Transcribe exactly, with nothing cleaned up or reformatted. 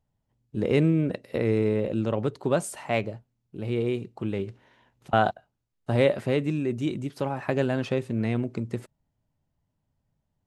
لان آه، اللي رابطكم بس حاجه، اللي هي ايه؟ الكليه. ف فهي فهي دي اللي دي دي بصراحه الحاجه اللي انا شايف ان هي ممكن تفرق.